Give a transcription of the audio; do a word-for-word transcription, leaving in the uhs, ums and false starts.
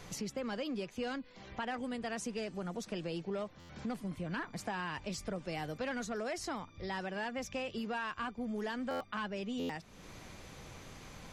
sistema de inyección para argumentar así que, bueno, pues que el vehículo no funciona, está estropeado. Pero no solo eso, la verdad es que iba acumulando averías.